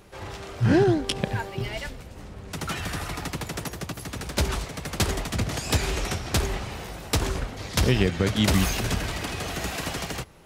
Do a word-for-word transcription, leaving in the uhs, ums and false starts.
Dropping item. Oye, buggy beach.